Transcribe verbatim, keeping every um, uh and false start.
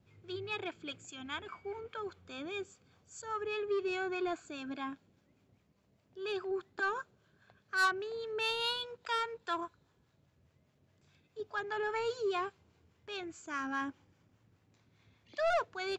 vine a reflexionar junto a ustedes sobre el video de la cebra. ¿Les gustó? A mí me encantó. Y cuando lo veía, pensaba, todo puede